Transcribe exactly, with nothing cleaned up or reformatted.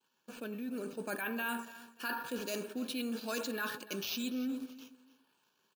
von Lügen und Propaganda hat Präsident Putin heute Nacht entschieden,